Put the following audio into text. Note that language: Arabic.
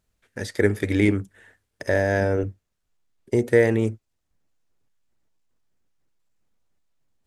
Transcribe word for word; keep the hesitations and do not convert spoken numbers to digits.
ايس كريم في جليم. آه ايه تاني؟